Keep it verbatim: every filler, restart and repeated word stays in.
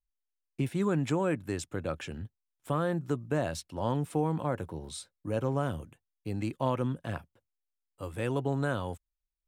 If you enjoyed this production, find the best long-form articles read aloud in the Audm app, available now